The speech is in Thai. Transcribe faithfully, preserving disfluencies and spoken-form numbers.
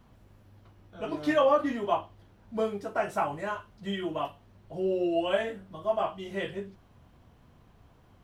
แล้วมึงคิดเอาว่าอยู่ๆแบบมึงจะแต่งเสาเนี้ยอยู่ๆแบบโอ้ยมันก็แบบมีเหตุให้